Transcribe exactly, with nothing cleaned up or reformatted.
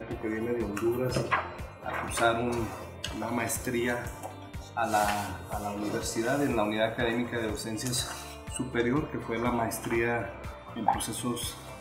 que viene de Honduras a cursar un, una maestría a la, a la universidad, en la Unidad Académica de Docencias Superior, que fue la maestría en procesos